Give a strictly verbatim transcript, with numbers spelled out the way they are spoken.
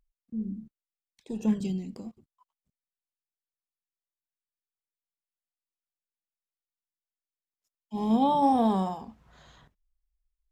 嗯，就中间那个。哦，